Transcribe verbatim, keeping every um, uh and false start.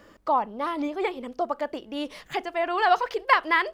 ก่อนหน้านี้ก็ยังเห็นทำตัวปกติดีใครจะไปรู้เลยว่าเขาคิดแบบนั้น